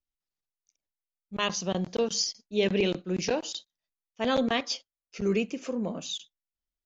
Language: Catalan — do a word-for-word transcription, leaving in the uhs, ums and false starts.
Març ventós i abril plujós fan el maig florit i formós.